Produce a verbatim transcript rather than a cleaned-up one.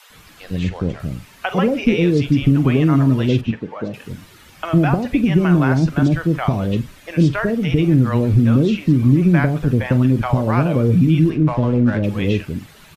in the short term. I'd like the A O C team to weigh in on a relationship question. I'm about to begin my last semester of college and have started dating a girl who knows she's moving back with her family to Colorado immediately following graduation.